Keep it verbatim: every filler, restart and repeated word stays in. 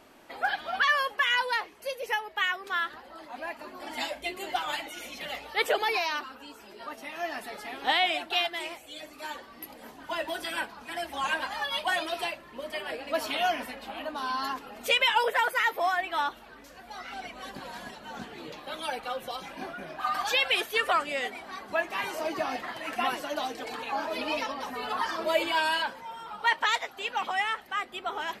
我包啊，支持上會爆啊嘛。係咩？咁一捐百萬支持出嚟。你做乜嘢啊？我請咗人食請。誒，驚咩？喂，唔好整啦！而家你玩啊！喂，唔好整，唔好整啦！我請咗人食請啊嘛。似咩澳洲山火啊？呢個。等我嚟救火。Jimmy 消防員。喂，加啲水在，你加啲水落去仲勁。喂呀！喂，擺隻碟落去啊！擺隻碟落去啊！